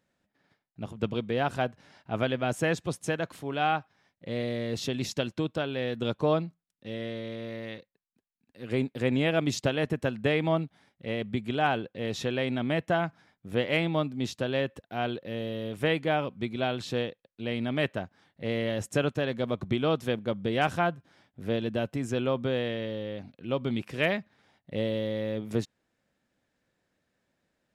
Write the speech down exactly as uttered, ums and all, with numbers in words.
אנחנו מדברים ביחד, אבל למעשה יש פה סצנה כפולה אה, של השתלטות על אה, דרקון, אה, רניירה משתלטת על דיימון אה, בגלל אה, שליינה מתה, ואיימונד משתלט על אה, וייגר בגלל שליינה מתה. אה, הסצנות האלה גם מקבילות והם גם ביחד, ולדעתי זה לא, ב, לא במקרה. אה, ו...